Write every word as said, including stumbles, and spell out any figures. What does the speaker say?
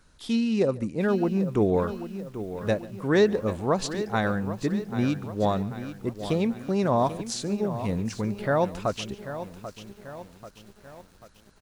Key of the inner wooden door. That grid of rusty iron didn't need one. It came clean off its single hinge when Carol touched it.